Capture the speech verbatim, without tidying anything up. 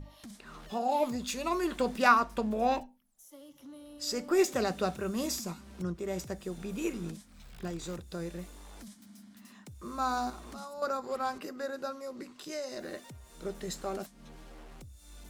Oh, avvicinami il tuo piatto, boh. Se questa è la tua promessa, non ti resta che ubbidirgli, la esortò il re. Ma, ma ora vorrà anche bere dal mio bicchiere, protestò la